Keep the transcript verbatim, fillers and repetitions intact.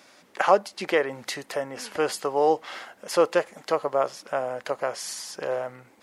how did you get into tennis, first of all? So te- talk about uh, talk us um,